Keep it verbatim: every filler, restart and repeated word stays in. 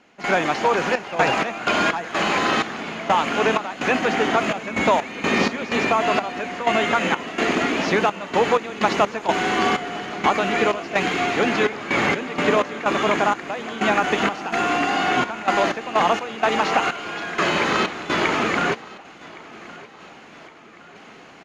くなりました。そうですね。そうですね。はい。さあここでまだ依然としてイカンが先頭。終始スタートから先頭のイカンが集団の後方におりましたセコ。あとにキロの地点、よんじゅう、よんじゅっキロを過ぎたところからだいにいに上がってきました。イカンガとセコの争いになりました。